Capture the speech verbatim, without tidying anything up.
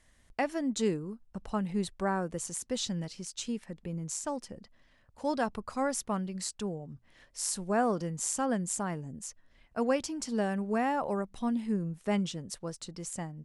Evan Dhu, upon whose brow the suspicion that his chief had been insulted, called up a corresponding storm, swelled in sullen silence, awaiting to learn where or upon whom vengeance was to descend.